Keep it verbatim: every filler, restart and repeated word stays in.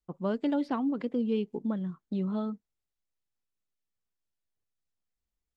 hợp với cái lối sống và cái tư duy của mình nhiều hơn.